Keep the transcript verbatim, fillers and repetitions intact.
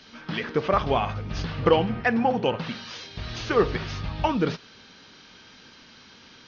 lichte vrachtwagens, brom- en motorfiets, service, ondersteuning.